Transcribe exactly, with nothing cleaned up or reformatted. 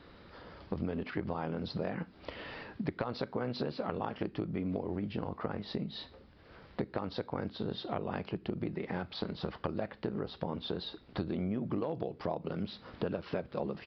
of military violence there. The consequences are likely to be more regional crises. The consequences are likely to be the absence of collective responses to the new global problems that affect all of